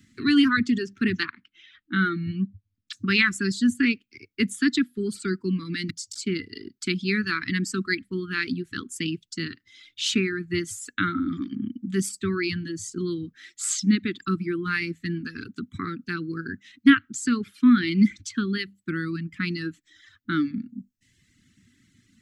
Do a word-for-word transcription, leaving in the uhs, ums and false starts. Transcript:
really hard to just put it back. Um, but yeah, so it's just like, it's such a full circle moment to, to hear that. And I'm so grateful that you felt safe to share this, um, this story and this little snippet of your life and the, the part that were not so fun to live through and kind of, um,